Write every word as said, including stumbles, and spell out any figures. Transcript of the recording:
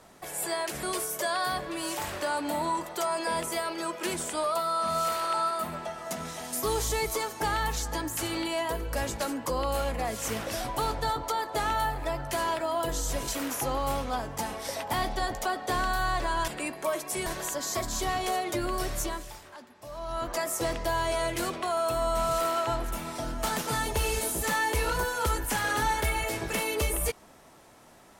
Сердце устами тому, кто на землю пришел. Слушайте в каждом селе, в каждом городе, будто подарок дороже, чем золото. Этот подарок, и пусть их сошедшая людям от Бога святая любовь. Поклонись царю, царь, принеси.